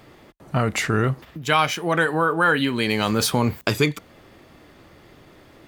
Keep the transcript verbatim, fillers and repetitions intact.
Oh, true. Josh, what are where, where are you leaning on this one? I think